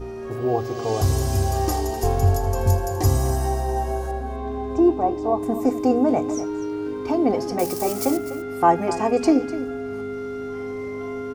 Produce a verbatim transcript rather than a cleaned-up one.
with watercolour. Tea breaks are often fifteen minutes. ten minutes to make a painting, five minutes to have your tea.